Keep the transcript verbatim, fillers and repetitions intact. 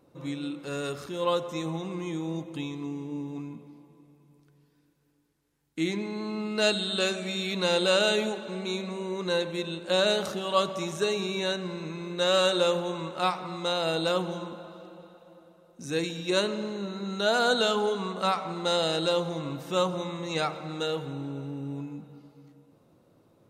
بالآخرة هم يوقنون إن الذين لا يؤمنون بالآخرة زينا لهم أعمالهم زينا لهم أعمالهم فهم يعمهون